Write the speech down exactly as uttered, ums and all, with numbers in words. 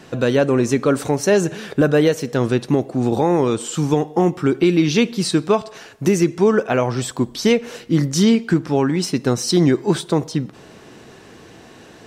L'abaya dans les écoles françaises, l'abaya c'est un vêtement couvrant euh, souvent ample et léger qui se porte des épaules alors jusqu'aux pieds. Il dit que pour lui c'est un signe ostensible.